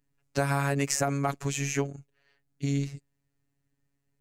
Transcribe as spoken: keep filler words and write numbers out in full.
der har han ikke samme magtposition i